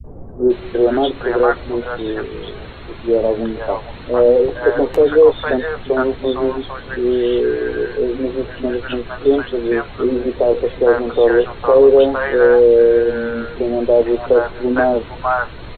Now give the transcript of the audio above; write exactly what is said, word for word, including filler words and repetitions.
Programar se tiver algum impacto. Você consegue, são as minhas recomendações de evitar que as pessoas não tornem feira, tem andado o sexo do mar